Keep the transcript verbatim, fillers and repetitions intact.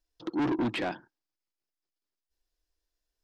ur hutsa